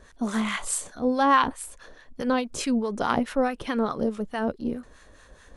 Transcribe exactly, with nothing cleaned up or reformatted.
Alas, alas, then I too will die, for I cannot live without you.